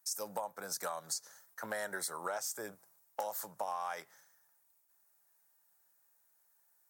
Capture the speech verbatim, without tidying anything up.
still bumping his gums. Commanders are rested, off a bye.